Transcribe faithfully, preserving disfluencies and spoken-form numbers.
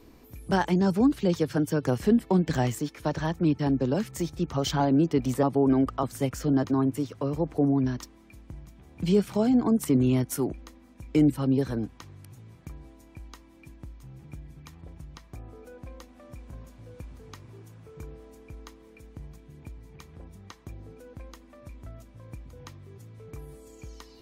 Bei einer Wohnfläche von ca. fünfunddreißig Quadratmetern beläuft sich die Pauschalmiete dieser Wohnung auf sechshundertneunzig Euro pro Monat. Wir freuen uns, Sie näher zu informieren.